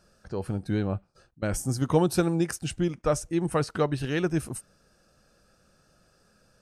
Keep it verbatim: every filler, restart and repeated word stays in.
Der offenen Tür immer meistens. Wir kommen zu einem nächsten Spiel, das ebenfalls, glaube ich, relativ